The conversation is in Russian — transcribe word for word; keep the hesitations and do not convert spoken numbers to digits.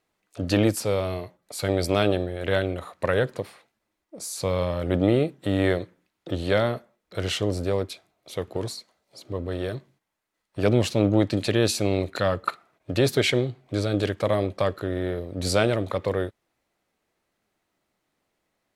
делиться своими знаниями реальных проектов с людьми, и я решил сделать свой курс с бэ бэ е. Я думаю, что он будет интересен как действующим дизайн-директорам, так и дизайнерам, которые